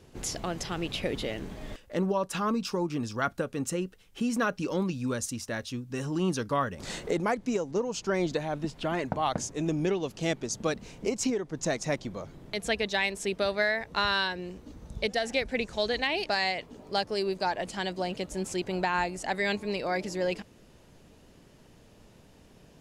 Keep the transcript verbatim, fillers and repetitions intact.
on Tommy Trojan. And while Tommy Trojan is wrapped up in tape, he's not the only U S C statue the Hellenes are guarding. It might be a little strange to have this giant box in the middle of campus, but it's here to protect Hecuba. It's like a giant sleepover. Um, it does get pretty cold at night, but luckily we've got a ton of blankets and sleeping bags. Everyone from the org is really